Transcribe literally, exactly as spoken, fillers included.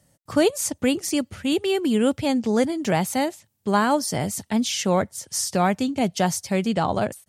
Quince brings you premium European linen dresses, blouses, and shorts starting at just thirty dollars.